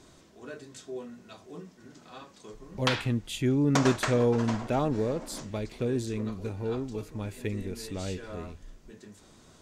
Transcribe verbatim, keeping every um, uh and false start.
Oder den Ton nach unten abdrücken. Or I can tune the tone downwards by closing the hole with my finger slightly.